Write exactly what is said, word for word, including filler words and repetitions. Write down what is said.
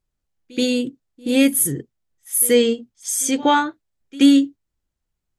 B 椰子 C 西瓜 D